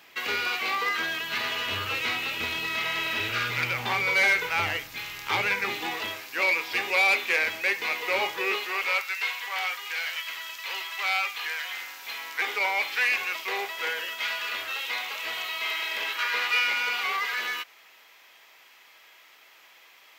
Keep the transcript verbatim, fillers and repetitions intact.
On last night, out in the woods, you ought to see Wildcat make my dog good, good. I said, Miss Wildcat, oh Wildcat, this don't treat me so bad.